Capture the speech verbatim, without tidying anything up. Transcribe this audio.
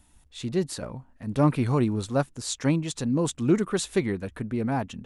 She did so, and Don Quixote was left the strangest and most ludicrous figure that could be imagined.